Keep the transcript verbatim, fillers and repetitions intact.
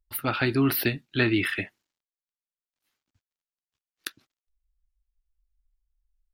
baja y dulce, le dije: